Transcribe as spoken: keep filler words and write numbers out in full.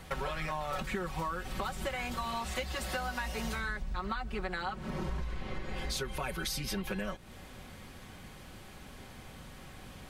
I'm running on pure heart. Busted ankle, stitch is still in my finger. I'm not giving up. Survivor season finale.